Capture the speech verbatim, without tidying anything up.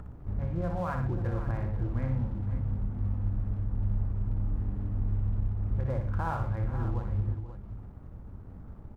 ไอ้เหี้ยเมื่อวานกูเจอแฟนคือแม่งไปแดกข้าวใครไม่รู้